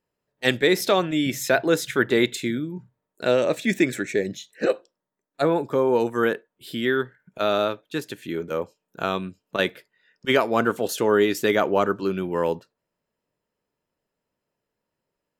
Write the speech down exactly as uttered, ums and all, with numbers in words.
And based on the set list for day two, uh, a few things were changed. I won't go over it here, uh, just a few though. Um, like, we got Wonderful Stories, they got Water Blue New World.